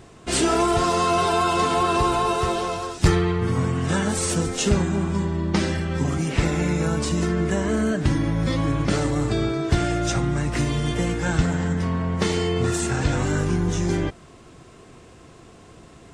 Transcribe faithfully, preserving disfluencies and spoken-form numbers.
몰랐었죠 우리 헤어진다는 건 정말 그대가 내 사랑인 줄